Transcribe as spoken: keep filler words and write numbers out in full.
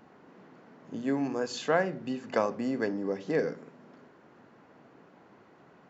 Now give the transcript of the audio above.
YOU must Try Beef Galbi when YOU Are here